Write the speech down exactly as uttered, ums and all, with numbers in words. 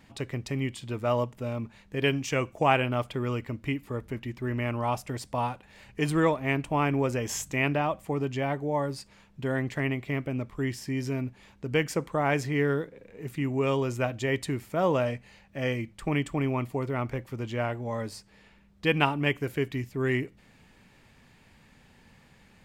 to continue to develop them. They didn't show quite enough to really compete for a fifty-three man roster spot. Israel Antwine was a standout for the Jaguars during training camp in the preseason. The big surprise here, if you will, is that Jay Tufele, a twenty twenty-one fourth round pick for the Jaguars, did not make the fifty-three.